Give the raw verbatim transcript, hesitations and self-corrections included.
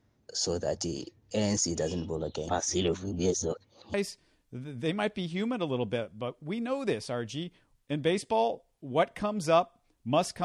so that the A N C doesn't vote again. They might be human a little bit, but we know this, R G. In baseball, what comes up must come.